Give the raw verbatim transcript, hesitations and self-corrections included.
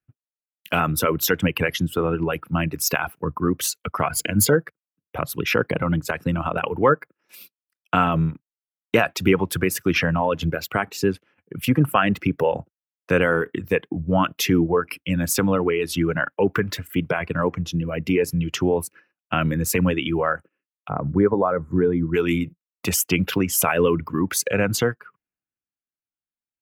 Um, so I would start to make connections with other like-minded staff or groups across N S E R C, possibly S H R C. I don't exactly know how that would work. Um, yeah, to be able to basically share knowledge and best practices. If you can find people that are that want to work in a similar way as you and are open to feedback and are open to new ideas and new tools um, in the same way that you are, um, we have a lot of really, really distinctly siloed groups at N S E R C.